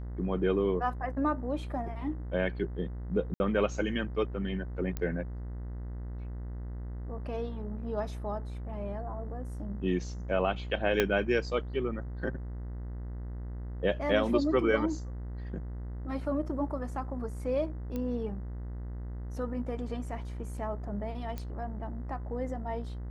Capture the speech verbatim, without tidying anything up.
que o modelo... Ela faz uma busca, né? É, que, da, da onde ela se alimentou também, né? Pela internet. Porque enviou as fotos pra ela, algo assim. Isso. Ela acha que a realidade é só aquilo, né? É, é, é um dos problemas. Bom. Mas foi muito bom conversar com você e sobre inteligência artificial também. Eu acho que vai mudar muita coisa, mas